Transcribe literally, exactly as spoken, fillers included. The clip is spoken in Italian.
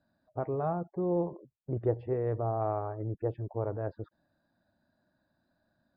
Parlato, mi piaceva e mi piace ancora adesso